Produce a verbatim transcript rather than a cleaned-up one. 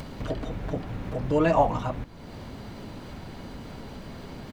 ผมผมผมผมโดนไล่ออกเหรอครับ